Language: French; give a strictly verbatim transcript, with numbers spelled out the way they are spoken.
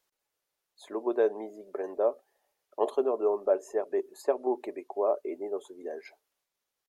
Slobodan Mišić-Brenda, entraîneur de handball serbo-québécois, est né dans ce village.